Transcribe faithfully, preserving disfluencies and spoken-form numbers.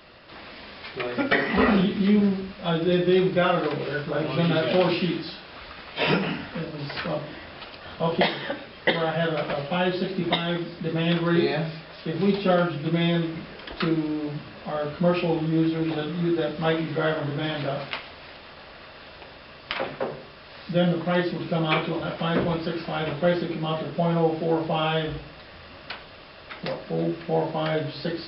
You, you uh, they, they've got it over there. Like it's in that four sheets. It was, uh, okay, where I had a, a five sixty-five demand rate. Yeah. If we charge demand to our commercial users that that might be driving demand up, then the price would come out to that five point six five. The price would come out to zero point zero four five, what, zero point four five six